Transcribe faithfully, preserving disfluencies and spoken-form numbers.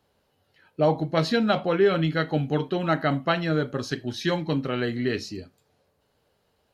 La ocupación napoleónica comportó una campaña de persecución contra la Iglesia.